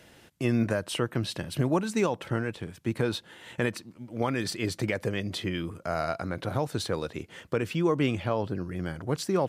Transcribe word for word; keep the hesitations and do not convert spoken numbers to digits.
in that circumstance? I mean, what is the alternative? Because, and it's one is is to get them into uh, a mental health facility. But if you are being held in remand, what's the alternative?